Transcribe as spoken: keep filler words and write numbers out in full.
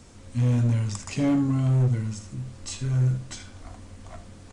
And there's the camera, there's the chat.